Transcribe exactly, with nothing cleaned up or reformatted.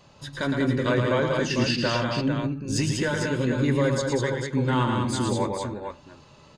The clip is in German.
kann den drei baltischen Staaten sicher ihren jeweils korrekten Namen zuordnen.